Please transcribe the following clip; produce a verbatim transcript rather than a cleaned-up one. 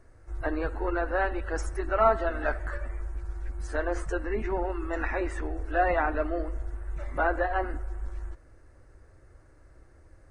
أن يكون ذلك استدراجا لك، سنستدرجهم من حيث لا يعلمون بعد أن